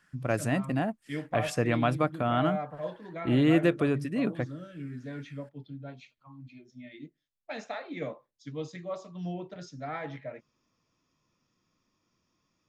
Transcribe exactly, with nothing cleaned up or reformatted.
um presente, Então, né? eu Acho que seria mais passei indo bacana. para outro lugar, na E verdade, eu depois eu estava te indo para digo, que é- Los Angeles, aí eu tive a oportunidade de ficar um diazinho aí. Mas tá aí, ó. Se você gosta de uma outra cidade, cara,